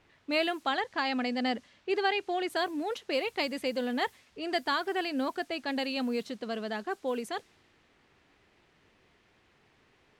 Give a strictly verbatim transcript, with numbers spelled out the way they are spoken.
மேலும் பலர் காயமடைந்தனர். இதுவரை போலீசார் மூன்று பேரை கைது செய்துள்ளனர். இந்த தாக்குதலின் நோக்கத்தை கண்டறிய முயற்சித்து வருவதாக போலீசார்